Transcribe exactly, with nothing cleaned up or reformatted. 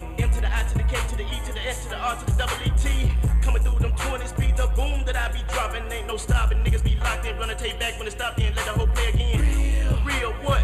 M to the I to the K to the E to the S to the R to the double E T. Coming through them twenty speed, the boom that I be dropping. Ain't no stopping, niggas be locked in, run a tape back when it stop, then let the whole play again. Real, real what?